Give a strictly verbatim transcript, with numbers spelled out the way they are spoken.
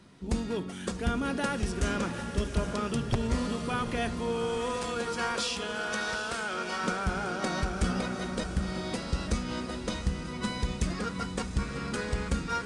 Google, cama da desgrama, tô topando tudo, qualquer coisa chama.